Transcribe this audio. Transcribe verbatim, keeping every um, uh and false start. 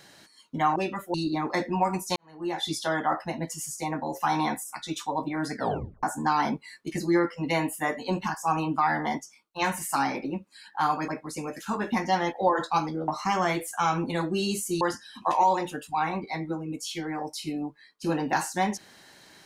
You know, way before, you know, at Morgan Stanley, we actually started our commitment to sustainable finance actually twelve years ago, two thousand nine, because we were convinced that the impacts on the environment and society, uh, with, like we're seeing with the COVID pandemic or on the highlights, um, you know, we see are all intertwined and really material to, to an investment.